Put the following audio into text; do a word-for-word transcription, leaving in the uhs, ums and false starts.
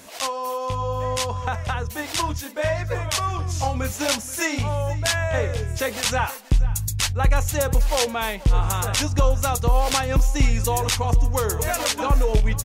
Oh, it's Big Moochie, baby. Big Mooch. On his M C. Oh, man. Hey, check this out. Like I said before, man, uh-huh. This goes out to all my M Cs all across the world. Y'all know what we do.